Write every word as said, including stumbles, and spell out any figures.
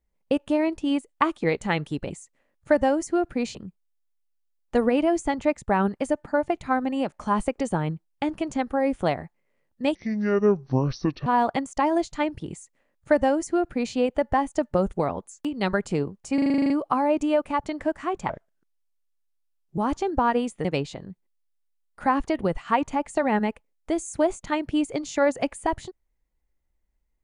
It guarantees accurate timekeeping for those who appreciate. The Radocentrix Brown is a perfect harmony of classic design and contemporary flair, making it a versatile and stylish timepiece for those who appreciate the best of both worlds. Number two, two Rado Captain Cook High-Tech watch embodies the innovation. Crafted with high-tech ceramic, this Swiss timepiece ensures exceptional